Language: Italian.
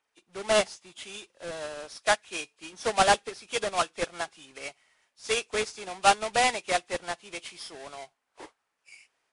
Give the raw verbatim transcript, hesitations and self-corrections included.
domestici, eh, scacchetti, insomma si chiedono alternative. Se questi non vanno bene, che alternative ci sono?